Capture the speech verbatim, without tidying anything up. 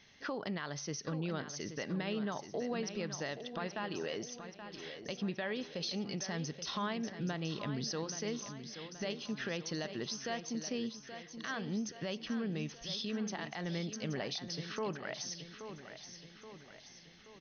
analysis or nuances that may not always be observed by valuers. They can be very efficient in terms of time, money and resources. They can create a level of certainty, and they can remove the human element in relation to fraud risk.